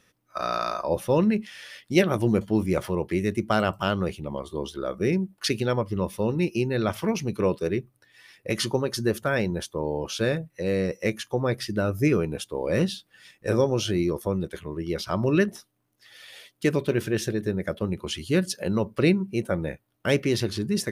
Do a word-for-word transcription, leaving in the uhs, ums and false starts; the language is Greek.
α, οθόνη, για να δούμε πού διαφοροποιείται, τι παραπάνω έχει να μας δώσει δηλαδή. Ξεκινάμε από την οθόνη, είναι ελαφρώς μικρότερη, έξι κόμμα εξήντα επτά είναι στο ΣΕ, έξι κόμμα εξήντα δύο είναι στο ΕΣ. Εδώ όμως η οθόνη είναι τεχνολογίας AMOLED και εδώ το refresh rate είναι εκατόν είκοσι χερτζ, ενώ πριν ήταν άι πι ες ελ σι ντι